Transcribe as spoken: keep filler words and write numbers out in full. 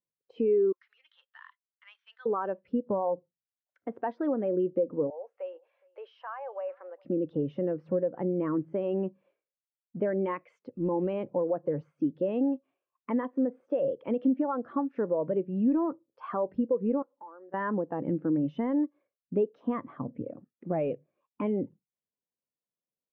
to communicate that. And I think a lot of people, especially when they leave big roles, they, they shy away from the communication of sort of announcing their next moment or what they're seeking. And that's a mistake. And it can feel uncomfortable. But if you don't tell people, if you don't arm them with that information, they can't help you. Right. And